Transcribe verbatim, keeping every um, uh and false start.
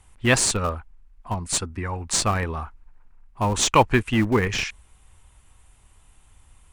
"Yes, sir," answered the old sailor. "I'll stop if you wish."